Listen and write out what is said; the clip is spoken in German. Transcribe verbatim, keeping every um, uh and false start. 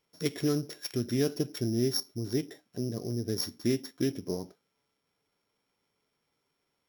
Eklund studierte zunächst Musik an der Universität Göteborg.